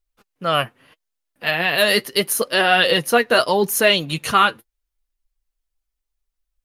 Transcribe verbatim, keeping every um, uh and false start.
No, uh, it's it's uh, it's like that old saying: you can't